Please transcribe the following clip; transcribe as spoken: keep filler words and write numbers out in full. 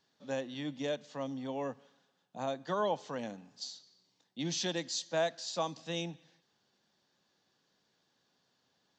that you get from your uh, girlfriends. You should expect something